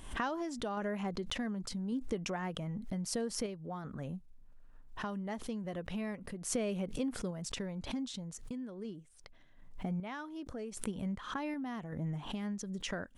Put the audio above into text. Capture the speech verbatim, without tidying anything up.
how his daughter had determined to meet the dragon and so save Wantley, how nothing that a parent could say had influenced her intentions in the least, and now he placed the entire matter in the hands of the church.